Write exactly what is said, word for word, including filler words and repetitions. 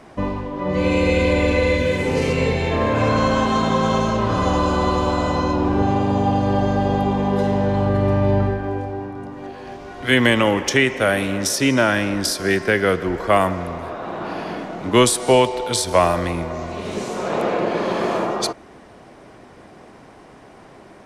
В ім'я Отця і Сина і Святого Духа. Господь з вами.